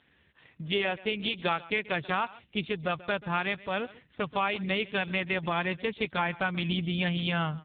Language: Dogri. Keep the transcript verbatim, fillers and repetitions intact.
जे असेंगी गाहकें कशा किश दफ्तर थाह्रें पर सफाई नेईं करने दे बारे च शिकायतां मिली दियां हियां।